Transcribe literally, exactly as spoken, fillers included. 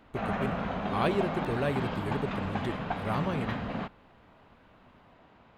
பின் ஆயிரத்து தொள்ளாயிரத்து எழுபத்து மூன்றில் ராமாயணம்